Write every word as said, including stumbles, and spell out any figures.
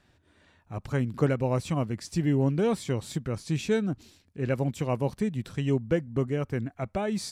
Après une collaboration avec Stevie Wonder sur Superstition et l'aventure avortée du trio Beck, Bogert and Appice,